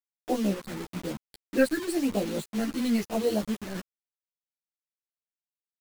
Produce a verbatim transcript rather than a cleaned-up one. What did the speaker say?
un nuevo fallecido. Los centros sanitarios mantienen estable la cifra